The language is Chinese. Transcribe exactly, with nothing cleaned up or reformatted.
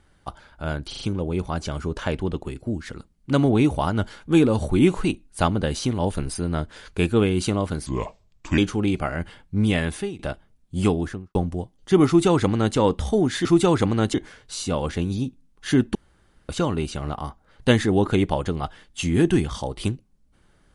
啊，呃，听了维华讲述太多的鬼故事了。那么维华呢，为了回馈咱们的新老粉丝呢，给各位新老粉丝推出了一本免费的有声双播。这本书叫什么呢？叫透视书叫什么呢？就小神医，是搞笑类型的啊，但是我可以保证啊，绝对好听。